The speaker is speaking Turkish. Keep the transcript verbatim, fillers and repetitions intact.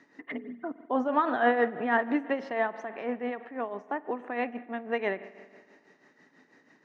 O zaman, eee, yani biz de şey yapsak, evde yapıyor olsak Urfa'ya gitmemize gerek